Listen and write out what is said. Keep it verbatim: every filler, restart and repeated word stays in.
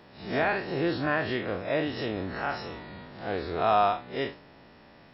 Yeah, his magic of editing and nothing. Uh, it